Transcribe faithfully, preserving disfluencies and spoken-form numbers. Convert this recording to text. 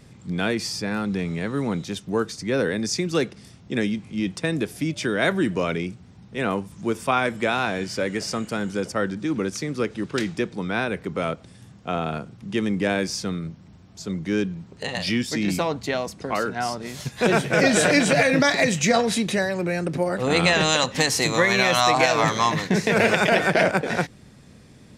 nice sounding. Everyone just works together, and it seems like you know you you tend to feature everybody. You know, with five guys, I guess sometimes that's hard to do, but it seems like you're pretty diplomatic about uh, giving guys some. Some good, eh, juicy. We're just all jealous personalities. is, is, is, is jealousy tearing the band apart? Well, we get a little pissy when we don't all together. have our moments.